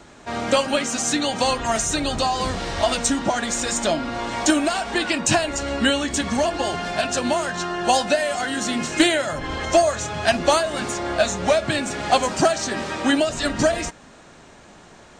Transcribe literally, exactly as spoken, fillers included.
Don't waste a single vote or a single dollar on the two-party system. Do not be content merely to grumble and to march while they are using fear, force, and violence as weapons of oppression. We must embrace